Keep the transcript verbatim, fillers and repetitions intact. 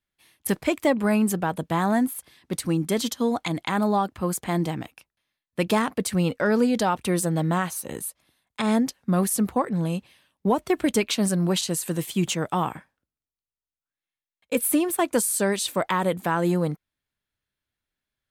to pick their brains about the balance between digital and analog post-pandemic, the gap between early adopters and the masses, and, most importantly, what their predictions and wishes for the future are. It seems like the search for added value in